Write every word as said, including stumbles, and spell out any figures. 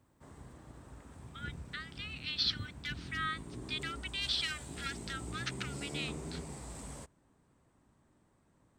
On elder issue in the France denomination was the most prominent.